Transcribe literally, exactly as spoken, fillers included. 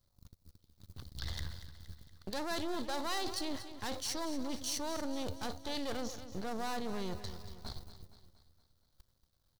Говорю, давайте, о чем вы, черный отель разговаривает.